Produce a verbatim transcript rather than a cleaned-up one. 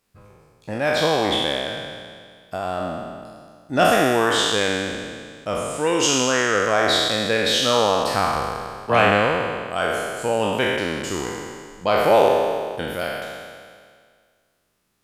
And that's always bad. Um, nothing worse than a frozen layer of ice and then snow on top. Right. I know. I've fallen victim to it. By falling, in fact.